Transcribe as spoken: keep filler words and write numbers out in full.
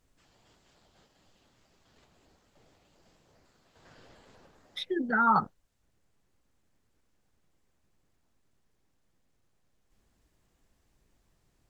是的，